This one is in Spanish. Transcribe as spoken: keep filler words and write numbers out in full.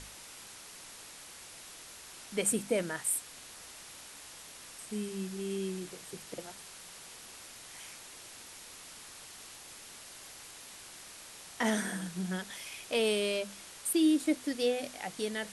De sistemas. Sí, de sistemas. Ajá. Eh, sí, yo estudié aquí en Argentina